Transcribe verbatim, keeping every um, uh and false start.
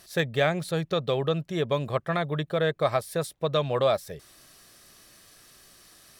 ସେ ଗ୍ୟାଙ୍ଗ୍ ସହିତ ଦୌଡ଼ନ୍ତି ଏବଂ ଘଟଣାଗୁଡ଼ିକର ଏକ ହାସ୍ୟାସ୍ପଦ ମୋଡ଼ ଆସେ ।